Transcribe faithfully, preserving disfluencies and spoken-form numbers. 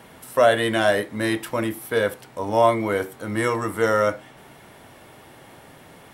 Friday night, May twenty-fifth, along with Emil Rivera